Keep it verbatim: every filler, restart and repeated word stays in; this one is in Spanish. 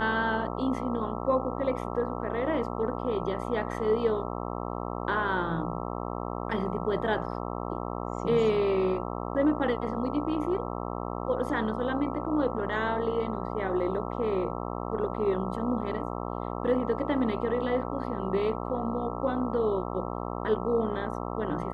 insinúa un poco que el éxito de su carrera es porque ella sí accedió a, a ese tipo de tratos. Sí, eh, sí. Pues me parece muy difícil, o sea, no solamente como deplorable y denunciable lo que, por lo que viven muchas mujeres, pero siento que también hay que abrir la discusión de cómo cuando algunas, bueno, si